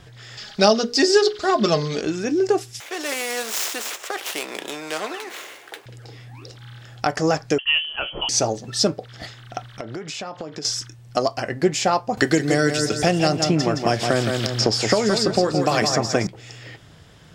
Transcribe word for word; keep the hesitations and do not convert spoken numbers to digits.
Now that this is a problem, the little filly is stretching, no? I collect the sell them. Simple. A, a good shop like this, a, a good shop like a good, a good marriage, marriage is dependent on teamwork, my friend. friend. So, so show your support and buy something. something.